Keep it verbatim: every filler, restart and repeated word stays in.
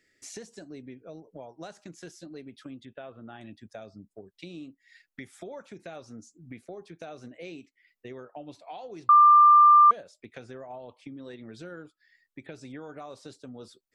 consistently, be, well, less consistently between two thousand nine and two thousand fourteen. Before two thousand, before two thousand eight, they were almost always risk because they were all accumulating reserves because the Eurodollar system was